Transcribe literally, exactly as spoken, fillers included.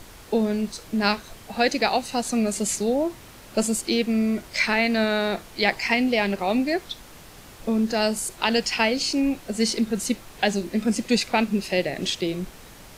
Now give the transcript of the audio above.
Und nach heutiger Auffassung ist es so, dass es eben keine, ja, keinen leeren Raum gibt und dass alle Teilchen sich im Prinzip, also im Prinzip durch Quantenfelder entstehen.